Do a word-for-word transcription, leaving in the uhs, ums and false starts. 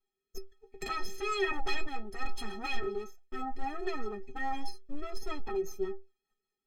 Posee un par de antorchas dobles, aunque uno de los fuegos no se aprecia.